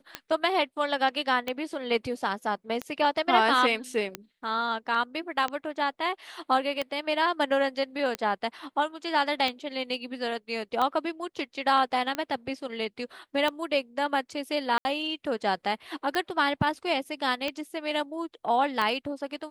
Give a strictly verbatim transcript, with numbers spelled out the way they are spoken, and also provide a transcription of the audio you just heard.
तो मैं हेडफोन लगा के गाने भी सुन लेती हूँ साथ साथ में। इससे क्या होता है, मेरा हाँ काम, सेम सेम। हाँ काम भी फटाफट हो जाता है, और क्या कहते हैं, मेरा मनोरंजन भी हो जाता है, और मुझे ज्यादा टेंशन लेने की भी जरूरत नहीं होती। और कभी मूड चिड़चिड़ा होता है ना, मैं तब भी सुन लेती हूँ, मेरा मूड एकदम अच्छे से लाइट हो जाता है। अगर तुम्हारे पास कोई ऐसे गाने हैं जिससे मेरा मूड और लाइट हो सके तो